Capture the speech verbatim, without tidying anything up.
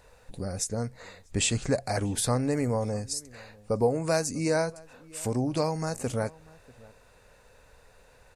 و اصلا به شکل عروسان نمیمانست و با اون وضعیت فرود آمد رق...